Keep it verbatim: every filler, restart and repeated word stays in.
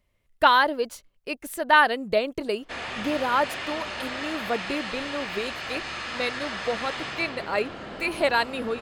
ਕਾਰ ਵਿੱਚ ਇੱਕ ਸਧਾਰਨ ਡੈਂਟ ਲਈ ਗ਼ੈਰਾਜ ਤੋਂ ਇੰਨੇ ਵੱਡੇ ਬਿੱਲ ਨੂੰ ਵੇਖ ਕੇ ਮੈਨੂੰ ਬਹੁਤ ਘਿਣ ਆਈ ਤੇ ਹੈਰਾਨੀ ਹੋਈ।